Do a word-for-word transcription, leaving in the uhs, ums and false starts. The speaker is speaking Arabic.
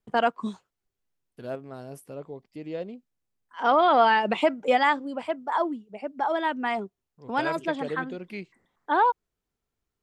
تراكم. تلعب مع ناس تراكوة كتير يعني؟ اه بحب، يا لهوي بحب قوي، بحب قوي العب معاهم. وانا وبتعرفي اصلا عشان تتكلمي حافظ. تركي؟ اه